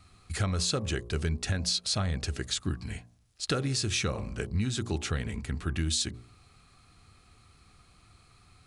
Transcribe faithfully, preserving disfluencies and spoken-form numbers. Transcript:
become a subject of intense scientific scrutiny. Studies have shown that musical training can produce